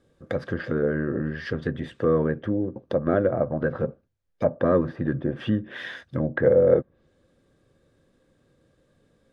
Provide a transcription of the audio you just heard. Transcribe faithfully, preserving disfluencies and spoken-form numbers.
parce que je, je faisais du sport et tout, pas mal, avant d'être papa aussi de deux filles. Donc, euh,